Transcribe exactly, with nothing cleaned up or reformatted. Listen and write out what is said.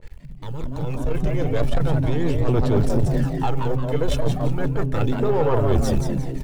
আমার কনসাল্টিং এর ব্যবসাটা বেশ ভালো চলছে, আর মক্কেলের সম্পূর্ণ একটা তালিকাও আমার হয়েছে।